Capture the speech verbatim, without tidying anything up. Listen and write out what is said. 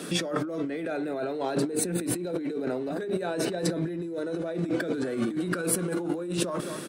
Short blog नहीं डालने वाला हूँ। आज मैं सिर्फ इसी का वीडियो बनाऊंगा। अगर ये आज की आज कंप्लीट नहीं हुआ ना तो भाई दिक्कत हो जाएगी, क्योंकि कल से मेरे को वही शॉर्ट